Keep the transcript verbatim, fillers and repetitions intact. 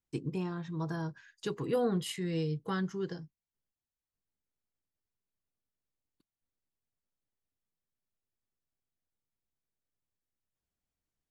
景点啊什么的，就不用去关注的。